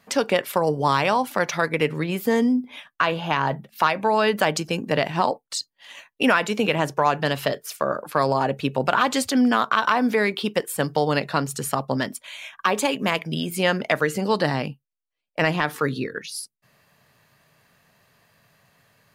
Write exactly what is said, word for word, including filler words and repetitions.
took it for a while for a targeted reason. I had fibroids. I do think that it helped. You know, I do think it has broad benefits for, for a lot of people, but I just am not, I, I'm very keep it simple when it comes to supplements. I take magnesium every single day, and I have for years.